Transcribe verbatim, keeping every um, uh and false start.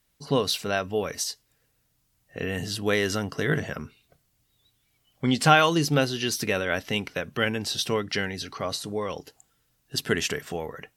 close for that voice, and his way is unclear to him. When you tie all these messages together, I think that Brendan's historic journeys across the world is pretty straightforward.